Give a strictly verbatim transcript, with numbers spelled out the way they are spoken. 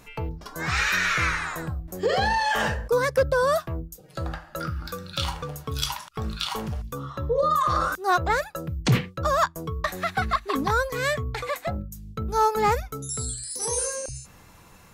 Cô Hakuto. Wow, ngọt lắm. Ồ, nhìn ngon ha. Ngon lắm.